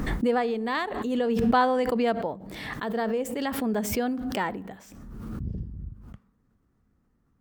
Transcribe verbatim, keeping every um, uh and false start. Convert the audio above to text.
de Vallenar y el Obispado de Copiapó, a través de la Fundación Cáritas.